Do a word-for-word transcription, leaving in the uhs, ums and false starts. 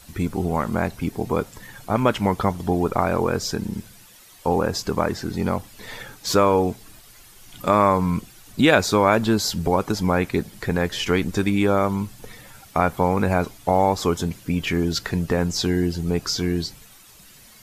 people who aren't Mac people, but I'm much more comfortable with iOS and O S devices, you know. So um yeah, so I just bought this mic. It connects straight into the um iPhone. It has all sorts of features, condensers, mixers,